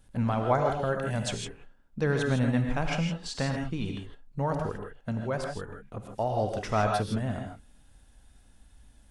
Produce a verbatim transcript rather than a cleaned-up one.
and my wild heart answered, "There has been an impassioned stampede northward and westward of all the tribes of man."